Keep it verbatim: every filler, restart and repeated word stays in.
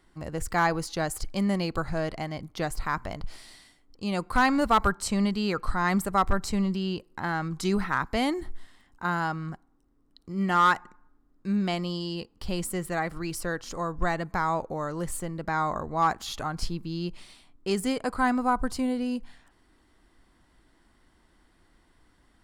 This guy was just in the neighborhood and it just happened. You know, crime of opportunity or crimes of opportunity um, do happen. Um, not many cases that I've researched or read about or listened about or watched on T V. Is it a crime of opportunity?